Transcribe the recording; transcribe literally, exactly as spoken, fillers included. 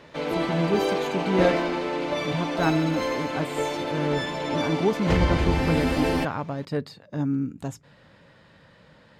Linguistik studiert und habe dann als, äh, in einem großen Literaturprojekt gearbeitet, ähm, das